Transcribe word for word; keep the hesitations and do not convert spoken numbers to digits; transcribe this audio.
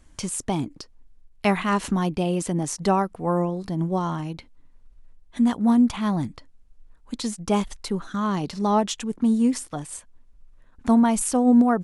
'tis spent, ere half my days in this dark world and wide, and that one talent, which is death to hide, lodged with me useless, though my soul more